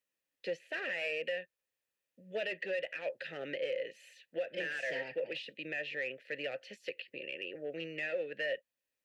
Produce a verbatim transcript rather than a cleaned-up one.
decide what a good outcome is, what matters, exactly. what we should be measuring for the autistic community. Well, we know that